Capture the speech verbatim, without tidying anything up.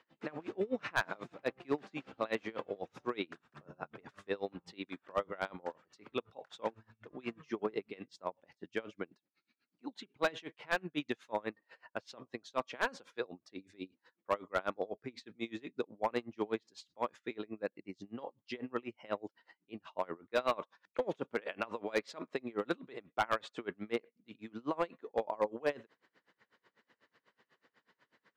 Now, we all have a guilty pleasure or three, whether that be a film, T V program, or a particular pop song that we enjoy against our better judgment. Guilty pleasure can be defined as something such as a film, T V program, or piece of music that one enjoys despite feeling that it is not generally held in high regard. Or to put it another way, something you're a little bit embarrassed to admit that you like or are aware that